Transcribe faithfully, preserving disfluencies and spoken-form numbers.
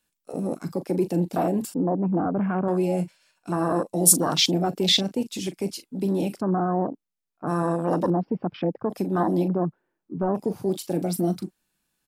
ako keby ten trend modných návrhárov je ozvlášňovať tie šaty. Čiže keď by niekto mal, lebo nosí sa všetko, keď mal niekto veľkú chuť trebárs na tú